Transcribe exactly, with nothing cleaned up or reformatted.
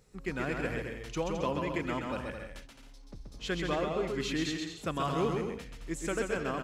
के नायक रहे John downy के नाम पर है। शनिवार को एक विशेष समारोह में इस सड़क का नाम